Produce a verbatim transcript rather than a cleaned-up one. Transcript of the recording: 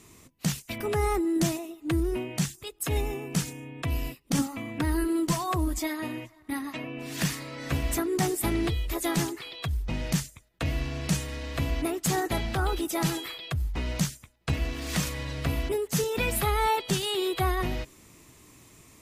달콤한 내 눈빛은 너만 보잖아. 전방 삼 미터 전 날 쳐다보기 전 눈치를 살피다